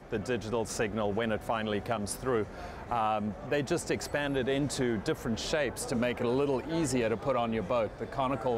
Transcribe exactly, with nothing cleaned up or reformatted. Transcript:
the digital signal when it finally comes through. Um, they just expanded into different shapes to make it a little easier to put on your boat. The conical